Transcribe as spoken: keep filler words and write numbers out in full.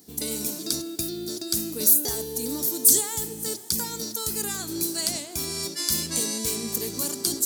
Quest'attimo fuggente è tanto grande, e mentre guardo